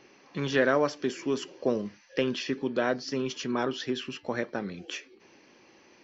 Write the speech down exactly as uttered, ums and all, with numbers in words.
Em geral, as pessoas com têm dificuldades em estimar os riscos corretamente.